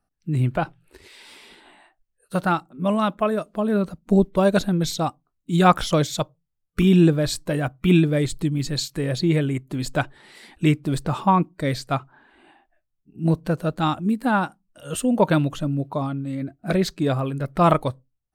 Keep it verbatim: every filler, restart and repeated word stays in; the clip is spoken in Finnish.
Niinpä. Tota, me ollaan paljon, paljon tota puhuttu aikaisemmissa jaksoissa pilvestä ja pilveistymisestä ja siihen liittyvistä, liittyvistä hankkeista, mutta tota, mitä sun kokemuksen mukaan niin riskienhallinta tarkoittaa